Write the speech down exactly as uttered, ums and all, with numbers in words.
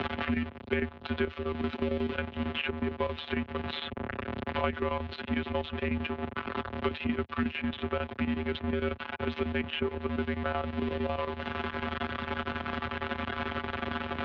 I beg to differ with all and each of the above statements. I grant he is not an angel, but he approaches to that being as near as the nature of a living man will allow.